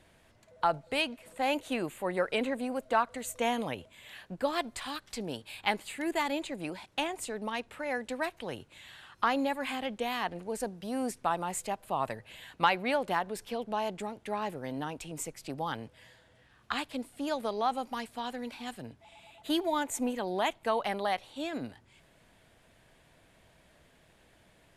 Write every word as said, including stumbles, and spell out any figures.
A big thank you for your interview with Doctor Stanley. God talked to me, and through that interview answered my prayer directly. I never had a dad and was abused by my stepfather. My real dad was killed by a drunk driver in nineteen sixty-one. I can feel the love of my Father in heaven. He wants me to let go and let Him